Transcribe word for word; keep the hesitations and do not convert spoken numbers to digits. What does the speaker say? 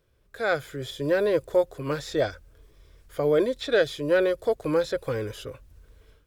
Kaa firi Sunyane kɔ Kumasi a, fa w'ani kyerɛ Sunyane kɔ Kumasi kwan no so.